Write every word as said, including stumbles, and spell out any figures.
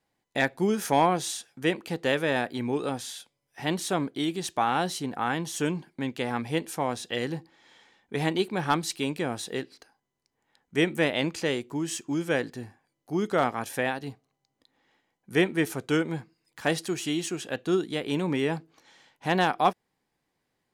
Er Gud for os, hvem kan da være imod os? Han, som ikke sparede sin egen søn, men gav ham hen for os alle, vil han ikke med ham skænke os alt? Hvem vil anklage Guds udvalgte? Gud gør retfærdig. Hvem vil fordømme? Kristus Jesus er død, ja endnu mere. Han er op